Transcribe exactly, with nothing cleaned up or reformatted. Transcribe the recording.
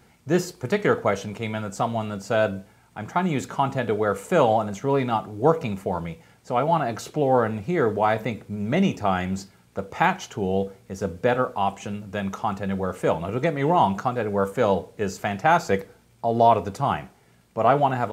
This particular question came in that someone that said, I'm trying to use content-aware fill and it's really not working for me. So I want to explore and hear why I think many times the patch tool is a better option than content-aware fill. Now don't get me wrong, content-aware fill is fantastic a lot of the time, but I want to have